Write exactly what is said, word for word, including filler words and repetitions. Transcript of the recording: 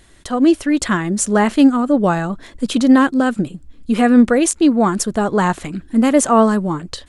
told me three times, laughing all the while, that you did not love me. You have embraced me once without laughing, and that is all I want.